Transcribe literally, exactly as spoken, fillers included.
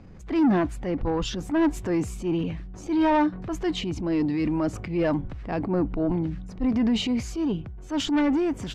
с тринадцатой по шестнадцатую серии сериала «Постучись в мою дверь в Москве». Как мы помним с предыдущих серий, Саша надеется,